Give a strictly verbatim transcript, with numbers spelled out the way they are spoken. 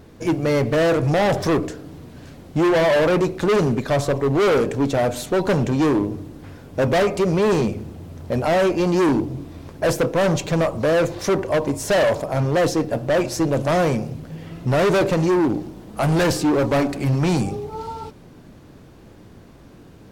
it may bear more fruit. You are already clean because of the word which I have spoken to you. Abide in me, and I in you. As the branch cannot bear fruit of itself unless it abides in the vine, neither can you unless you abide in me.